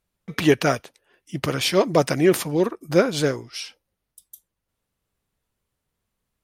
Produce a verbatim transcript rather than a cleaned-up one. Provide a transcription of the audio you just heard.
pietat, i per això va tenir el favor de Zeus.